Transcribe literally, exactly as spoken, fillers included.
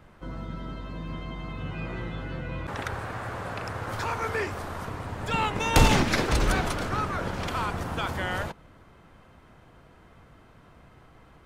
Cover me! Don't move! Cover! Cocksucker!